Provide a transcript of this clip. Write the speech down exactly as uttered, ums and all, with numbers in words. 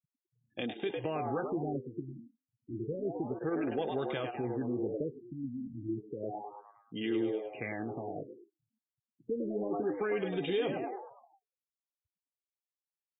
And FitBod recognizes the goal to determine what workouts will give you the best yourself you can have. So you won't be afraid of the gym.